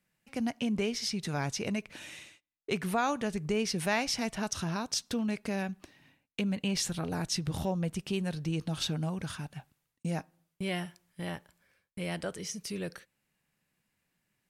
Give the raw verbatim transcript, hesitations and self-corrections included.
In deze situatie. En ik, ik wou dat ik deze wijsheid had gehad toen ik uh, in mijn eerste relatie begon met die kinderen die het nog zo nodig hadden. Ja, ja, ja. ja dat is natuurlijk